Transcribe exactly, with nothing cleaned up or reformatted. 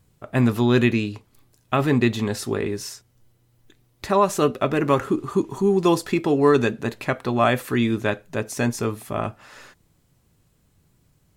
and the validity of Indigenous ways. Tell us a, a bit about who, who who those people were that, that kept alive for you that, that sense of uh,